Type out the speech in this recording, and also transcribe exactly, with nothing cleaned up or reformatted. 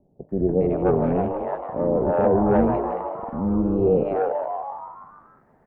перевооружения Украины и